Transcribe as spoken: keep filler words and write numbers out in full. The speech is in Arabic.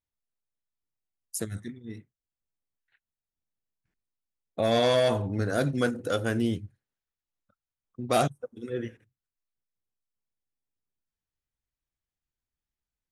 سنتين ايه؟ اه، من اجمد اغانيه. بعد الاغنيه دي.